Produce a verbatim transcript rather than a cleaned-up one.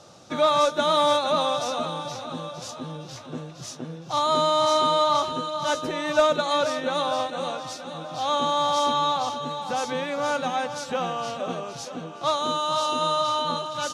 آه قتيل الأريان آه زبيب العشاق آه